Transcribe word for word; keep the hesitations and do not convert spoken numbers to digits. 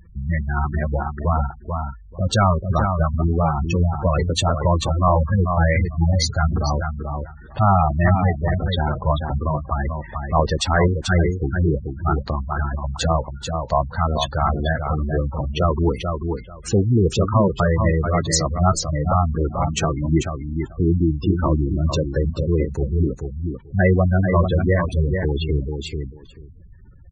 แนะนำและบอกว่าพระเจ้าตรัสดังนี้ว่าจงปล่อยประชากรของเราให้ไปในสถานเราถ้าแม้ไม่ปล่อยประชากรของเราไปเราจะใช้ใช้ผู้เลี้ยงมาต่อไปของเจ้าของเจ้าตอบข้าราชการและพลเรือนของเจ้าด้วยฝูงเหลือบจะเข้าไปในราชสำนักในบ้านเรือนของชาวอียิปต์พื้นดินที่เขาอยู่นั้นจะเต็มไปด้วยฝูงเหลือบในวันนั้นเราจะแยกเชื้อโดยเชื้อ